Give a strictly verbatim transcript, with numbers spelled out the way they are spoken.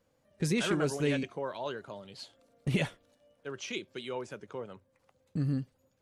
Because the issue was when they you had to core all your colonies. Yeah. They were cheap, but you always had to core them. Mm-hmm.